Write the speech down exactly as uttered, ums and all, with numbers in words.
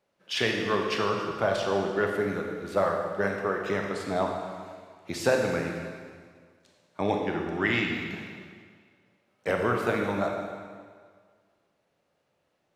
Shady Grove Church with Pastor Old Griffin, that is our Grand Prairie campus now. He said to me, I want you to read everything on that